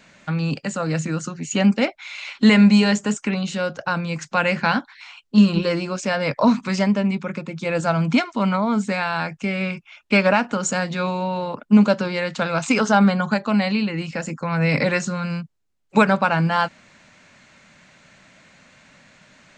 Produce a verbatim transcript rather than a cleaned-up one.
A mí eso había sido suficiente. Le envío este screenshot a mi expareja y le digo, o sea, de, oh, pues ya entendí por qué te quieres dar un tiempo, ¿no? O sea, qué, qué grato, o sea, yo nunca te hubiera hecho algo así. O sea, me enojé con él y le dije así como de, eres un bueno para nada.